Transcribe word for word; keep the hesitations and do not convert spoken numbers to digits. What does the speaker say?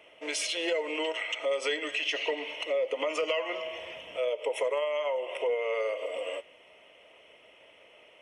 مصری او نور ځایونو کې چې کوم د منځه لاړل په فراه او په